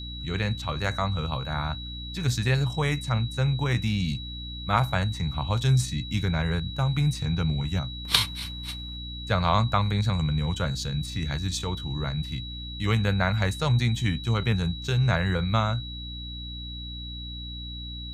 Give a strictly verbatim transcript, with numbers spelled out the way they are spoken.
有点吵架刚和好的啊，这个时间是非常珍贵的，麻烦请好好珍惜一个男人当兵前的模样。讲的好像当兵像什么扭转神器还是修图软体，以为你的男孩送进去就会变成真男人吗？